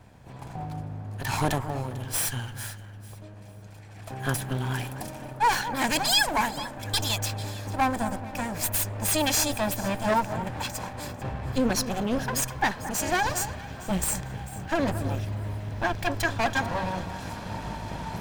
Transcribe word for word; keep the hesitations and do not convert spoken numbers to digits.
but hot of all will serve, as will I. Oh, no, the new one! Idiot! The one with all the ghosts. The sooner she goes the way of the old one, the better. You must be the new housekeeper, Missus Ellis? Yes. How lovely. Welcome to Hot of all.